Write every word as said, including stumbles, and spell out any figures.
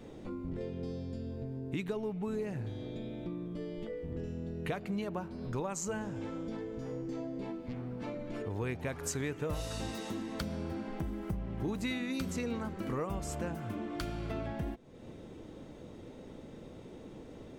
И голубые, как небо, глаза. Вы как цветок, удивительно просто.